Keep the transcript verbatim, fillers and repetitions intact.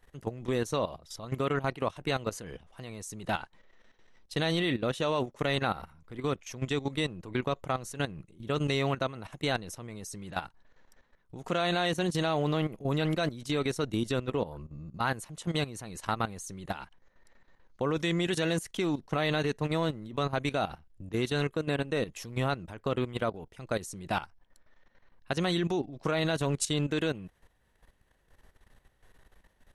동부에서 선거를 하기로 합의한 것을 환영했습니다. 지난 일 일 러시아와 우크라이나 그리고 중재국인 독일과 프랑스는 이런 내용을 담은 합의안에 서명했습니다. 우크라이나에서는 지난 오 년간 이 지역에서 내전으로 만 삼천 명 이상이 사망했습니다. 볼로디미르 젤렌스키 우크라이나 대통령은 이번 합의가 내전을 끝내는 데 중요한 발걸음이라고 평가했습니다. 하지만 일부 우크라이나 정치인들은